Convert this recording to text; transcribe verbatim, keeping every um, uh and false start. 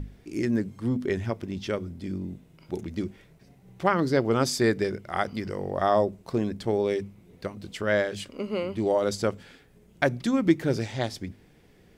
in the group and helping each other do what we do. Prime example, when I said that, I, you know, I'll clean the toilet, dump the trash, mm-hmm. do all that stuff, I do it because it has to be.